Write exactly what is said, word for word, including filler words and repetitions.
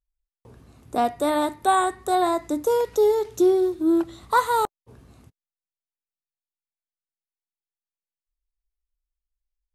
Da da da da da da do do. Aha.